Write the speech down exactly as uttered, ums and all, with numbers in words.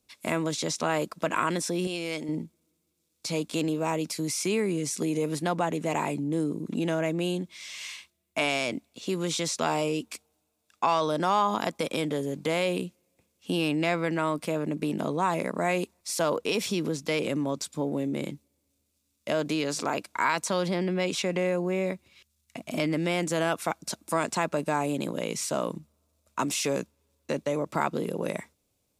and was just like, but honestly, he didn't take anybody too seriously. There was nobody that I knew, you know what I mean? And he was just like, all in all, at the end of the day, he ain't never known Kevin to be no liar, right? So if he was dating multiple women, L D is like, I told him to make sure they're aware. And the man's an upfront type of guy anyway, so I'm sure that they were probably aware.